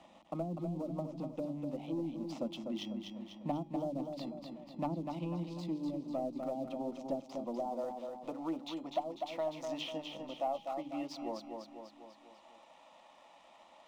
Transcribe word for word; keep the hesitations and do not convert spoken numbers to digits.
Imagine what must have been the haze of such a vision, not led up to, not attained to by the gradual steps of the ladder, but reached without transition and without previous warning.